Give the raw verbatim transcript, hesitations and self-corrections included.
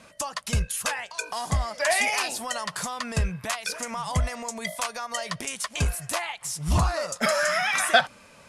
fucking track. Uh-huh. She asked when I'm coming back. Scream my own name when we fuck. I'm like, bitch, it's Dax. What?